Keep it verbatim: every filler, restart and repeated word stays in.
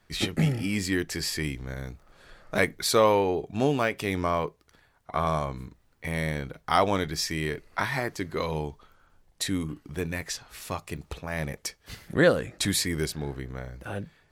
It should be easier to see, man. Like, so Moonlight came out, um, and I wanted to see it. I had to go to the next fucking planet. Really? To see this movie, man. Uh,